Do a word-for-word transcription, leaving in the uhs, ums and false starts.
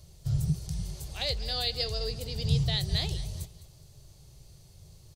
I had no idea what we could even eat that night.